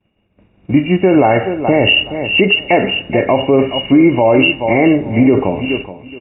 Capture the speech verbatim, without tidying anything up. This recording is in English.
Digital Life Test, six apps that offer free voice and video calls.